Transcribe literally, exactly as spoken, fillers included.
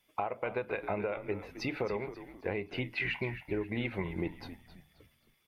arbeitete an der Entzifferung der hethitischen Hieroglyphen mit.